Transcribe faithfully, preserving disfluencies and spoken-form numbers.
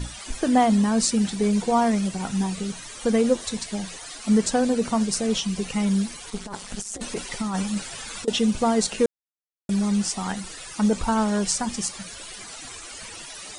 The men now seemed to be inquiring about Maggie, for they looked at her, and the tone of the conversation became of that pacific kind which implies curiosity on one side and the power of satisfaction.